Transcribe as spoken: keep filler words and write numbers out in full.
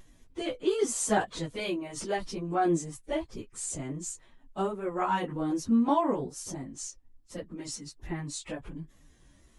There is such a thing as letting one's aesthetic sense override one's moral sense, said Missus Panstreppon.